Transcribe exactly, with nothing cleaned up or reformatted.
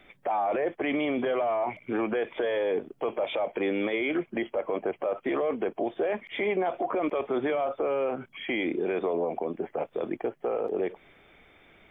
stare, primim de la județe tot așa prin mail lista contestațiilor depuse și ne apucăm toată ziua să și rezolvăm contestația, adică să